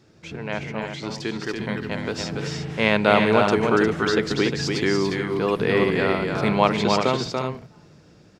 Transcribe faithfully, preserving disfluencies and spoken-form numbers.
International, which is a student group here on campus, and um, we went to Peru for six weeks to build a uh, clean water system.